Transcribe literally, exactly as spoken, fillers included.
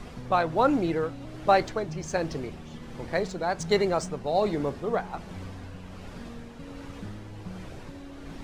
by one meter by twenty centimeters. Okay, so that's giving us the volume of the raft.